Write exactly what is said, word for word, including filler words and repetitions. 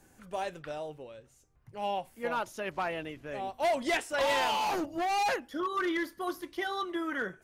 By the bell, boys. Oh, fuck. You're not safe by anything. Uh, oh, yes, I am! Oh, what? Tootie, you're supposed to kill him, Duder!